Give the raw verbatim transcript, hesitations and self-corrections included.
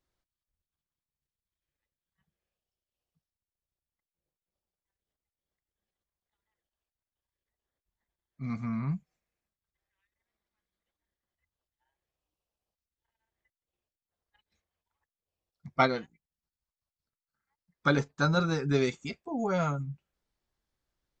Ujú. Para, para el estándar de, de vejez, pues, weón.